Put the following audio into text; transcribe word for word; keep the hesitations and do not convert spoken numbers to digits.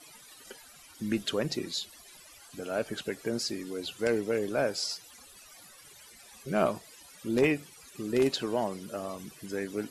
mid-twenties. The life expectancy was very, very less. No, late, later on, um, they will